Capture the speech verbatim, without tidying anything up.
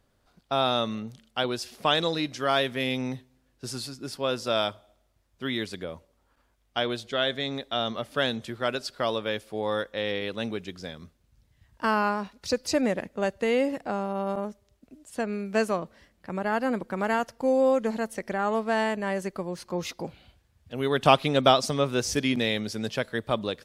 um, I was finally driving, this is this was uh, three years ago. I was driving um, a friend to Hradec Králové for a language exam. A před třemi lety uh, jsem vezl kamaráda nebo kamarádku do Hradce Králové na jazykovou zkoušku. And we were talking about some of the city names in the Czech Republic